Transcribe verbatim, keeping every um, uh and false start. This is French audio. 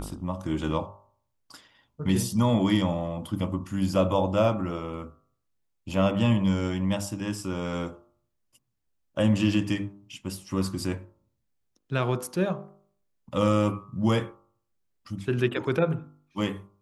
cette marque, euh, j'adore. Mais Ok. sinon, oui, en truc un peu plus abordable, euh, j'aimerais bien une, une Mercedes euh, A M G G T. Je sais pas si tu vois ce que c'est. La Roadster, Euh, ouais, plus- celle plutôt. décapotable. Ouais.